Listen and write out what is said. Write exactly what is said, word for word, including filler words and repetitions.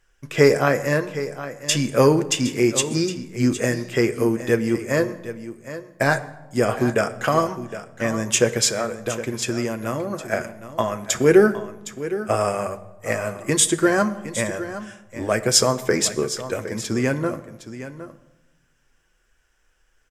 K I N T O T H E U N K O W N at yahoo dot com, and then check us out at Duncan to the Unknown at, on Twitter uh, and Instagram, and like us on Facebook, Duncan to the Unknown.